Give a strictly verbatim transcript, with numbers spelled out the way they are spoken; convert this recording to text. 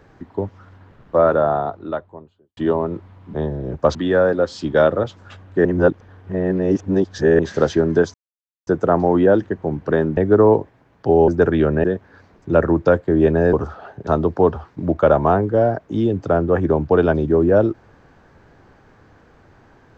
para la concesión eh, vía de las cigarras, que en la administración de este tramo vial que comprende Negro, por de Río Negro, la ruta que viene de, pasando por Bucaramanga y entrando a Girón por el anillo vial.